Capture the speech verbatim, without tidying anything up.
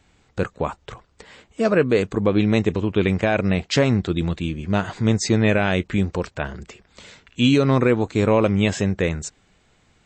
per quattro. E avrebbe probabilmente potuto elencarne cento di motivi, ma menzionerà i più importanti. Io non revocherò la mia sentenza.